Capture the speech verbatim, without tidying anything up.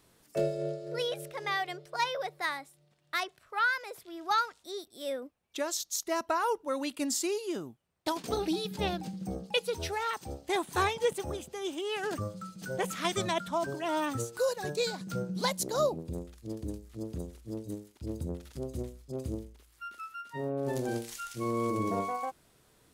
Please come out and play with us. I promise we won't eat you. Just step out where we can see you. Don't believe them. It's a trap. They'll find us if we stay here. Let's hide in that tall grass. Good idea. Let's go.